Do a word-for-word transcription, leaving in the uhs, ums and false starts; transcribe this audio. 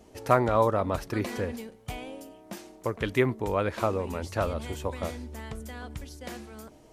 están ahora más tristes, porque el tiempo ha dejado manchadas sus hojas.